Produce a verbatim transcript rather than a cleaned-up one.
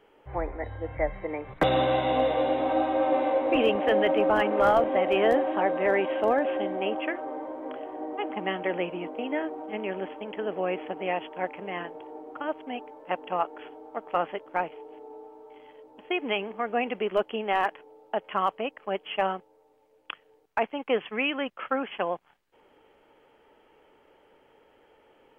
Appointment with Destiny. Greetings in the divine love that is our very source in nature. I'm Commander Lady Athena, and you're listening to the voice of the Ashtar Command, Cosmic Pep Talks, or Closet Christs. This evening, we're going to be looking at a topic which uh, I think is really crucial